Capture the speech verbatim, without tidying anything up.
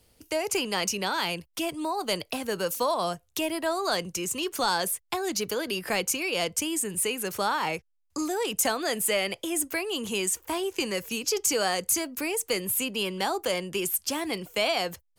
thirteen ninety-nine. Get more than ever before. Get it all on Disney Plus. Eligibility criteria, T's and C's apply. Louis Tomlinson is bringing his Faith in the Future tour to Brisbane, Sydney and Melbourne this Jan and Feb.